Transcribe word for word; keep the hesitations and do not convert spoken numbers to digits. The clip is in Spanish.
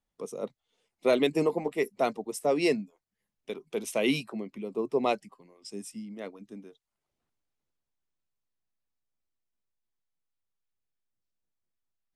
pasar, realmente uno como que tampoco está viendo, pero, pero está ahí como en piloto automático, no sé si me hago entender.